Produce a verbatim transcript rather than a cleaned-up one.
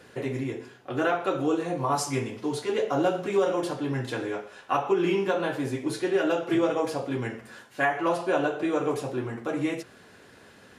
Category है। अगर आपका गोल है मास गेनिंग तो उसके लिए अलग प्री वर्कआउट सप्लीमेंट चलेगा। आपको लीन करना है फिजिक, उसके लिए अलग pre workout supplement, fat loss पे अलग प्री वर्कआउट सप्लीमेंट। पर ये